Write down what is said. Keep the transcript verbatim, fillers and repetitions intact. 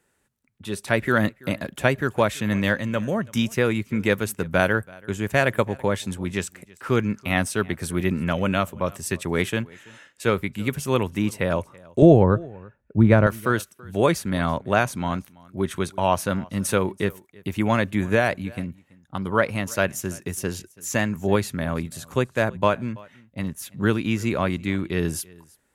just type your uh, type your question in there, and the more detail you can give us, the better, because we've had a couple questions we just c- couldn't answer because we didn't know enough about the situation. So if you could give us a little detail, or we got our first voicemail last month, which was awesome. And so if if you want to do that, you can, on the right-hand side, it says it says send voicemail. You just click that button, and it's really easy. All you do is